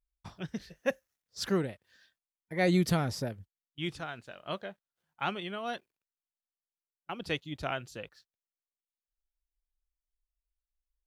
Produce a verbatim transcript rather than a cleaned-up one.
Screw that. I got Utah in seven. Utah in seven. Okay. I'm. You know what? I'm gonna take Utah in six.